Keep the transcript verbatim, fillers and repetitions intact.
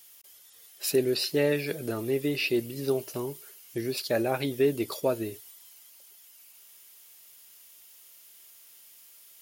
C'est le siège d'un évêché byzantin jusqu'à l'arrivée des croisés.